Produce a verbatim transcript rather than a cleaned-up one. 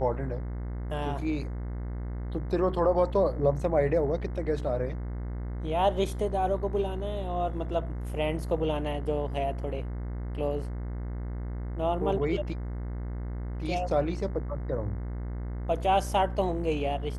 Important है क्योंकि तो तेरे को थोड़ा बहुत तो लमसम आइडिया होगा कितने गेस्ट आ रहे हैं यार। रिश्तेदारों को बुलाना है और मतलब फ्रेंड्स को बुलाना है जो है थोड़े क्लोज। नॉर्मल तो वही तीस चालीस या पचास के अराउंड। पचास साठ तो होंगे यार।